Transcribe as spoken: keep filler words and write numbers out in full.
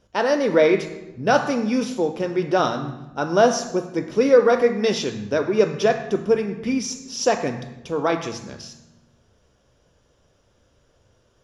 At any rate, nothing useful can be done unless with the clear recognition that we object to putting peace second to righteousness.